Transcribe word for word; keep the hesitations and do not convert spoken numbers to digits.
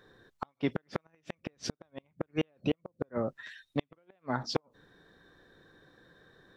Aunque hay personas dicen que eso también es pérdida de tiempo, pero no hay problema. So-